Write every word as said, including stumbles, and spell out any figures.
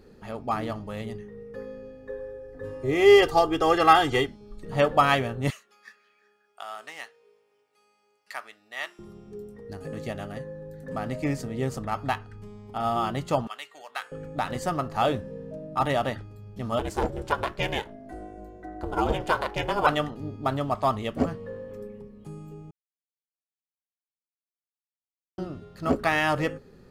heo bài dòng về nha ý thôi video cho lá vậy heo bài mà nhé ờ đấy à cabinet năng cái đôi chân năng ấy mà này cứ sử dụng sầm đạp đạn ờ này chồng mà này cột đạn đạn này sân bàn thờ ở đây ở đây nhưng mà cái sân chọn đặt cái này em chọn đặt cái đó bạn nhom bạn nhom mà toàn hiệp quá nó ca riệp